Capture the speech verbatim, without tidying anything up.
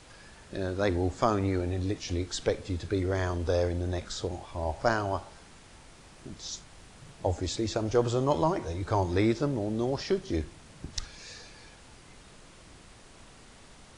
You know, they will phone you and literally expect you to be round there in the next sort of half hour. It's obviously, some jobs are not like that. You can't leave them, or nor should you.